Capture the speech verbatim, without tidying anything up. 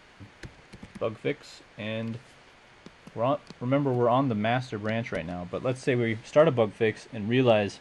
bug fix, and we're on, remember we're on the master branch right now, but let's say we start a bug fix and realize